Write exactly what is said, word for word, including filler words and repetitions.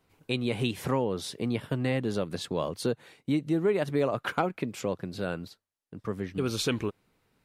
in your Heathrows, in your Hanedas of this world. So you, there really had to be a lot of crowd control concerns and provision. It was a simple